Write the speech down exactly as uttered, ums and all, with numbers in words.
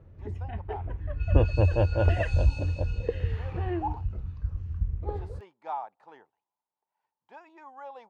Just think about it. To see God clearly. Do you really